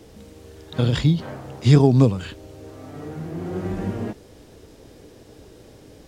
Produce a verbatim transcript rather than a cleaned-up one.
Regie Hero Muller.